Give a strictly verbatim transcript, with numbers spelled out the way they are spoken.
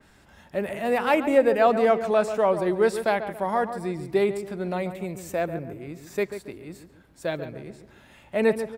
And, and the idea that L D L cholesterol is a risk factor for heart disease dates to the nineteen seventies, sixties, seventies. And it's